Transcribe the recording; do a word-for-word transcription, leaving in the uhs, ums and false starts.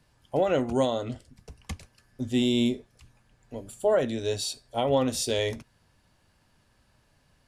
I want to run the, well, before I do this, I want to say